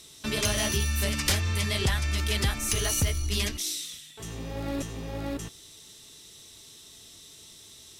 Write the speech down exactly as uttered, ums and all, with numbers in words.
Cambia lo era diferente en el año que nació la serpiente.